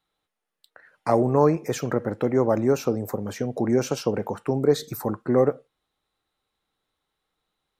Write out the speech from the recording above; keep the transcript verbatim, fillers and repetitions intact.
Aún hoy es un repertorio valioso de información curiosa sobre costumbres y folclore.